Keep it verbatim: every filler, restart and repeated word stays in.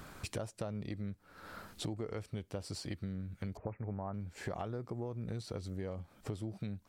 Das dann eben so geöffnet, dass es eben ein Groschenroman für alle geworden ist. Also wir versuchen